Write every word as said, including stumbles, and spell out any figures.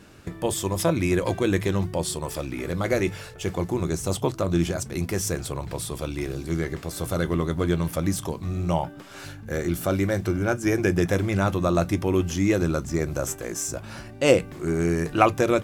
che possono fallire o quelle che non possono fallire. Magari c'è qualcuno che sta ascoltando e dice: aspetta, in che senso non posso fallire? Vuol dire che posso fare quello che voglio e non fallisco? No, eh, il fallimento di un'azienda è determinato dalla tipologia dell'azienda stessa e eh, l'alternativa